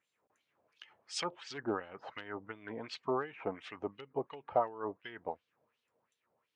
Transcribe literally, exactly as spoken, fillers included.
Such ziggurats may have been the inspiration for the biblical Tower of Babel.